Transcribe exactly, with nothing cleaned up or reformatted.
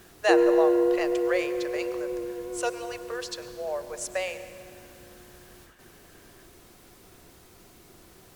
Then the long-pent rage of England suddenly burst in war with Spain.